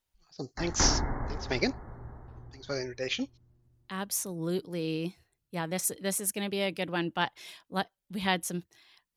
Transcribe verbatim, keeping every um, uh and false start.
Awesome. Thanks. Thanks, Megan. Thanks for the invitation. Absolutely. Yeah, this this is going to be a good one. But let, we had some